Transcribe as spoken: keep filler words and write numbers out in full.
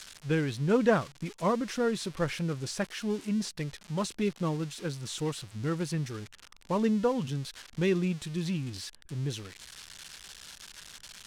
There is no doubt the arbitrary suppression of the sexual instinct must be acknowledged as the source of nervous injury, while indulgence may lead to disease and misery.